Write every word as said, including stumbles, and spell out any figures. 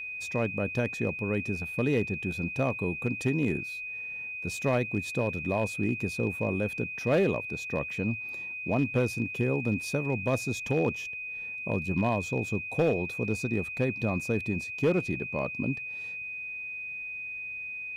Strike by taxi operators affiliated to Santaco continues. The strike, which started last week, has so far left a trail of destruction. One person killed and several buses torched. Al-Jamaa also called for the City of Cape Town Safety and Security Department